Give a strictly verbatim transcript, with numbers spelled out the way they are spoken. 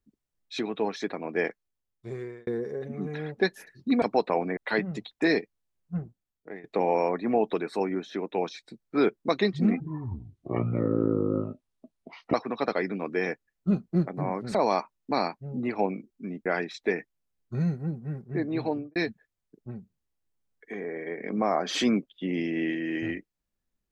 仕事をしてたので、へえ。で、今、ポーターをね、帰ってきて、うん、えっと、リモートでそういう仕事をしつつ、まあ、現地に、うん、スタッフの方がいるので、うんうん、あの、草は、まあ、うん、日本に外して、で、日本で、うん、えー、まあ、新規